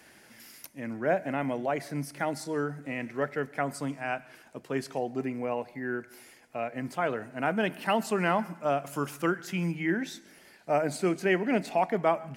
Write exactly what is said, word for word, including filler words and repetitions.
and Rhett, and I'm a licensed counselor and director of counseling at a place called Living Well here uh, in Tyler. And I've been a counselor now uh, for thirteen years. Uh, and so today we're going to talk about